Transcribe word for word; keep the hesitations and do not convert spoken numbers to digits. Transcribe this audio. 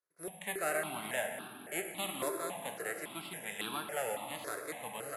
मुख्य कारण म्हणल्यार एक तर लोकांक कचऱ्याची कशी विल्हेवाट लावप हें सारकें खबर ना,